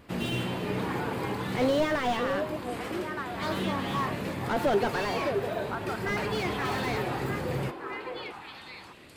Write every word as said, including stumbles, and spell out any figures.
อันนี้อะไรอะคะเอาส่วนกับอะไรส่วนกับอะไร